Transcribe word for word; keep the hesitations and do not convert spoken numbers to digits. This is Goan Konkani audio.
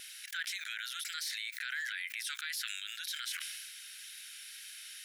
ताची गरजूच नासली कारण लायटीचो काय संबंदूच नासलो.